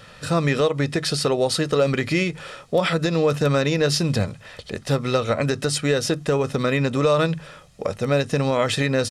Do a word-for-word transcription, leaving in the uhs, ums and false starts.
خامي غربي تكساس الوسيط الأمريكي واحد وثمانين سنتا، لتبلغ عند التسوية ستة وثمانين دولارا وثمانية وعشرين